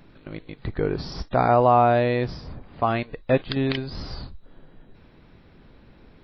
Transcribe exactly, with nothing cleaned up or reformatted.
And we need to go to Stylize, find edges.